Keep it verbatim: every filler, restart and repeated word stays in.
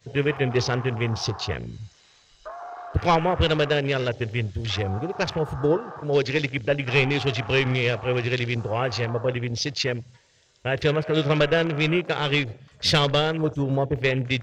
huit décembre te vingt-septième. Trois mois après Ramadan, il y a la vingt-douzième. Le classement football, comme on va dire l'équipe d'Aligrainé, soit du premier, après on va dire les vingt-troisième, après les vingt-septième. Actuellement, quand le Ramadan vient, quand arrive Chamban, autour moi, peut faire une